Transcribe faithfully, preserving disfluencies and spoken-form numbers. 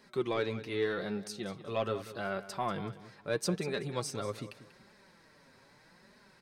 good lighting gear and, you know, a lot of uh, time. Uh, it's something that he wants to know if he